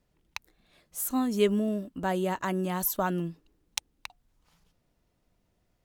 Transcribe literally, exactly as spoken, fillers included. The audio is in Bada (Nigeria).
Sangemu baya anya suanu.